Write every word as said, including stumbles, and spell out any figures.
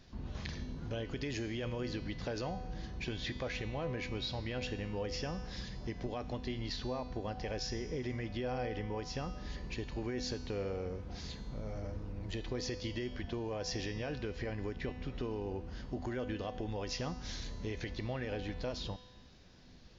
Ben écoutez, je vis à Maurice depuis treize ans. Je ne suis pas chez moi, mais je me sens bien chez les Mauriciens. Et pour raconter une histoire, pour intéresser et les médias et les Mauriciens, j'ai trouvé cette, euh, euh, j'ai trouvé cette idée plutôt assez géniale de faire une voiture tout au, aux couleurs du drapeau mauricien. Et effectivement, les résultats sont